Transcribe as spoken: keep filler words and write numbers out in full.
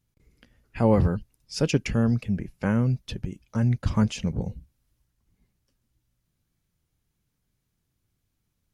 However, such a term can be found to be unconscionable.